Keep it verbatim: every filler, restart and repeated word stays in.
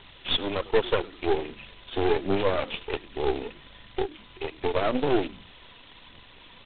una cosa que se venía este, esperando y